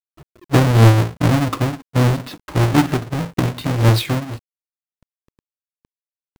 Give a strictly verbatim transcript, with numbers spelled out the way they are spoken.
Même point milite pour le développement et l'utilisation